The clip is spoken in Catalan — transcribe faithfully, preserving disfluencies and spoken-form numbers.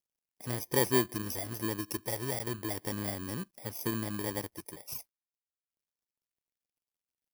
En els tres últims anys, la Viquipèdia ha doblat anualment el seu nombre d'articles.